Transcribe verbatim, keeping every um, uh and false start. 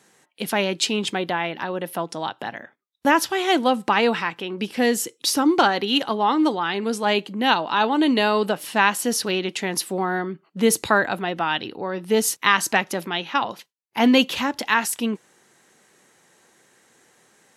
if I had changed my diet, I would have felt a lot better. That's why I love biohacking, because somebody along the line was like, no, I want to know the fastest way to transform this part of my body or this aspect of my health. And they kept asking.